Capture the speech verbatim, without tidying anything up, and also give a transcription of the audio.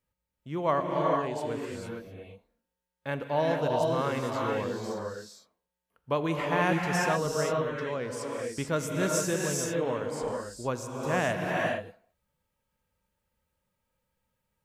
You are always with me, and all that is mine is yours. But we had to celebrate and rejoice, because this sibling of yours was dead